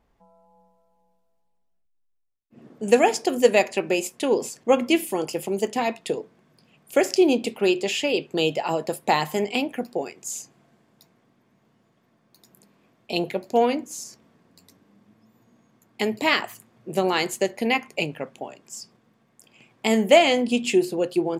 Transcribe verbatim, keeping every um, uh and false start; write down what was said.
The rest of the vector-based tools work differently from the type tool. First, you need to create a shape made out of path and anchor points. Anchor points and path, the lines that connect anchor points. And then you choose what you want